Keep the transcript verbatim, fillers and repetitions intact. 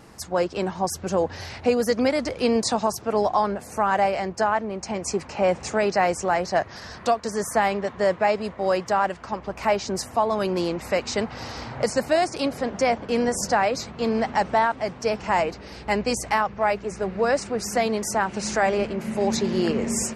This week in hospital. He was admitted into hospital on Friday and died in intensive care three days later. Doctors are saying that the baby boy died of complications following the infection. It's the first infant death in the state in about a decade, and this outbreak is the worst we've seen in South Australia in forty years.